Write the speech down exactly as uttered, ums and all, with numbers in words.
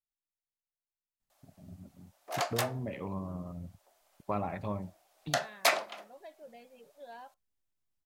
Đố mẹo uh, qua lại thôi. À, đố cái chủ đề gì cũng được.